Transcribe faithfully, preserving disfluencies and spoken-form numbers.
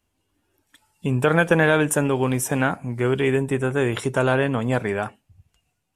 Interneten erabiltzen dugun izena geure identitate digitalaren oinarri da.